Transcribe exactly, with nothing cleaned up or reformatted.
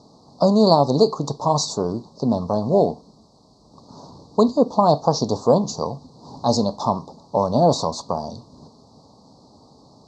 only allow the liquid to pass through the membrane wall. When you apply a pressure differential, as in a pump or an aerosol spray,